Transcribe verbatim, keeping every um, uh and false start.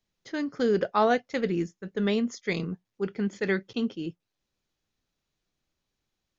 to include all activities that the mainstream would consider kinky.